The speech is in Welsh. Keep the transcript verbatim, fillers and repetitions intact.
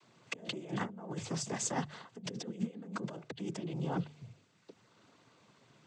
Am y wythnos nesaf, dydw i ddim yn gwybod pryd yn union.